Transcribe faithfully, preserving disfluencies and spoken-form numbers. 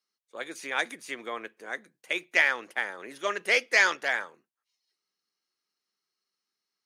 So I could see, I could see him going to I could take downtown. He's going to take downtown.